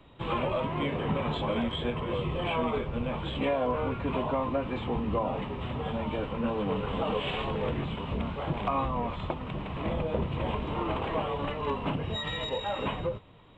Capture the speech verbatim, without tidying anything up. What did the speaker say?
A few minutes ago you said, should we get the next one? Yeah, well, we could have gone, let this one go, and then get another one coming up. Oh.